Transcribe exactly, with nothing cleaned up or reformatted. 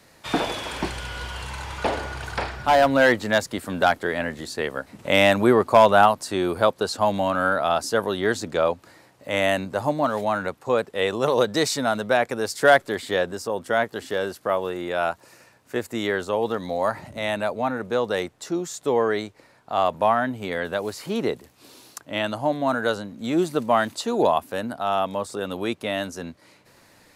Hi, I'm Larry Janeski from Doctor Energy Saver, and we were called out to help this homeowner uh, several years ago, and the homeowner wanted to put a little addition on the back of this tractor shed. This old tractor shed is probably uh, fifty years old or more, and uh, wanted to build a two-story uh, barn here that was heated. And the homeowner doesn't use the barn too often, uh, mostly on the weekends, and